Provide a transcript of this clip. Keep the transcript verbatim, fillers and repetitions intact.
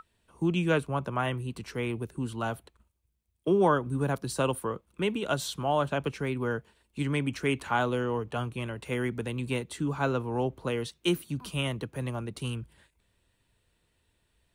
Who do you guys want the Miami Heat to trade with who's left? Or we would have to settle for maybe a smaller type of trade where you maybe trade Tyler or Duncan or Terry, but then you get two high-level role players if you can, depending on the team.